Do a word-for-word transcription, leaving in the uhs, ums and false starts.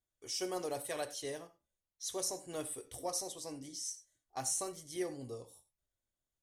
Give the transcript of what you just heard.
Chemin de la Ferlatière, soixante-neuf, trois cent soixante-dix à Saint-Didier-au-Mont-d'Or